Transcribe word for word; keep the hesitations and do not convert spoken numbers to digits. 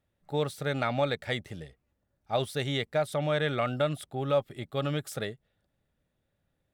କୋର୍ସରେ ନାମ ଲେଖାଇଥିଲେ, ଆଉ ସେହି ଏକା ସମୟରେ ଲଣ୍ଡନ ସ୍କୁଲ ଅଫ୍ ଇକୋନୋମିକ୍ସରେ